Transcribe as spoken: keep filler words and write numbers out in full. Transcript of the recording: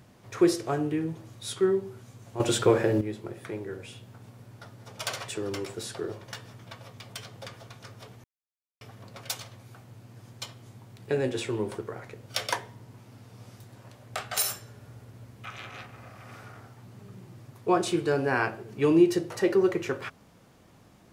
twist undo screw, I'll just go ahead and use my fingers to remove the screw. And then just remove the bracket. Once you've done that, you'll need to take a look at your